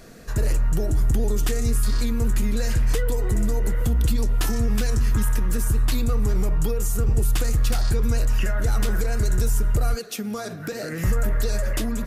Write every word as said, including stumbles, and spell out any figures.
Red Bull, порождени си, имам криле. Толкова много путки около мен. Искат да се имаме, ма бързам, успех чакаме. Няма време да се правя, че май бе. По те улици